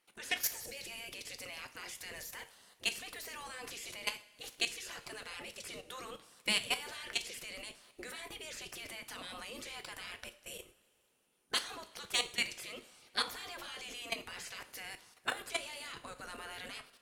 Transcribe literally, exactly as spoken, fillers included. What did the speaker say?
Işıksız bir yaya geçidine yaklaştığınızda geçmek üzere olan kişilere ilk geçiş hakkını vermek için durun ve yayalar geçişlerini güvenli bir şekilde tamamlayıncaya kadar bekleyin. Daha mutlu kentler için Antalya Valiliği'nin başlattığı Önce Yaya uygulamalarına